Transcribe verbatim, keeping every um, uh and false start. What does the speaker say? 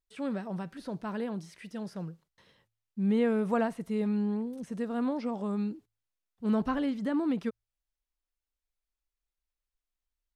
on va, on va plus en parler, en discuter ensemble. Mais euh, voilà, c'était, c'était vraiment genre... Euh, on en parlait évidemment, mais que